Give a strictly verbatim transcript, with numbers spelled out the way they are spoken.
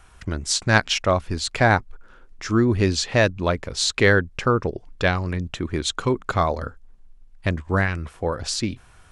and snatched off his cap, drew his head like a scared turtle down into his coat collar, and ran for a seat.